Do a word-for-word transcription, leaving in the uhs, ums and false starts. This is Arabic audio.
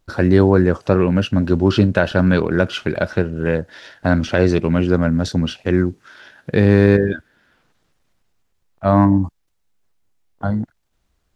خليه هو اللي يختار القماش، ما تجيبوش انت عشان ما يقولكش في الاخر آه، انا مش عايز القماش ده ملمسه مش حلو. اه. اه. أيوة.